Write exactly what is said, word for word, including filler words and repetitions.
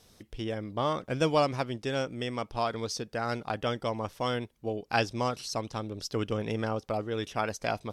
p m mark. And then while I'm having dinner, me and my partner will sit down. I don't go on my phone, well, as much. Sometimes I'm still doing emails, but I really try to stay off my